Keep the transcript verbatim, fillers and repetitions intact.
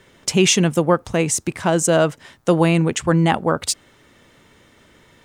of the workplace because of the way in which we're networked.